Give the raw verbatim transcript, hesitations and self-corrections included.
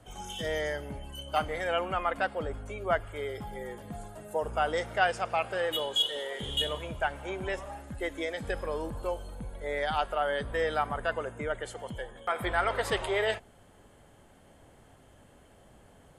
Eh, también generar una marca colectiva que eh, fortalezca esa parte de los, eh, de los intangibles que tiene este producto eh, a través de la marca colectiva Queso Costeño. Al final lo que se quiere es